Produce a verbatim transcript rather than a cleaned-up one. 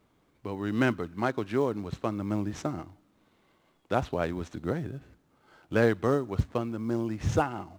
But remember, Michael Jordan was fundamentally sound. That's why he was the greatest. Larry Bird was fundamentally sound.